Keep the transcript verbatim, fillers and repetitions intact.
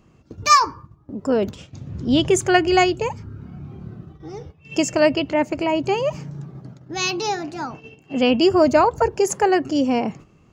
Good. ये किस colour की लाइट है? हुँ? किस कलर की ट्रैफिक लाइट है ये? रेडी हो जाओ। रेडी हो जाओ, पर किस कलर की है?